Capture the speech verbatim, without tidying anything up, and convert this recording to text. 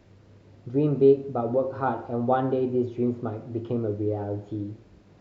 dream big but work hard and one day these dreams might become a reality